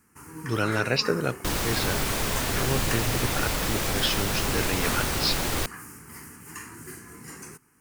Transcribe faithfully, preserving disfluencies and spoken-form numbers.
Durant la resta de la contesa no va prendre part en operacions de rellevància.